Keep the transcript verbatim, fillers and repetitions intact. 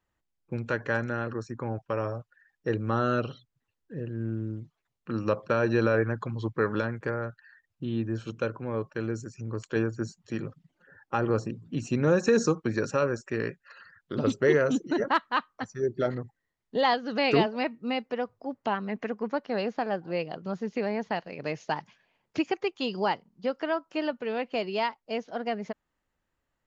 Punta Cana, algo así como para el mar, el, pues, la playa, la arena como súper blanca y disfrutar como de hoteles de cinco estrellas de ese estilo, algo así. Y si no es eso, pues ya sabes que Las Vegas y ya, así de plano. Las Vegas, ¿Tú? me, me preocupa, me preocupa que vayas a Las Vegas, no sé si vayas a regresar. Fíjate que igual, yo creo que lo primero que haría es organizar.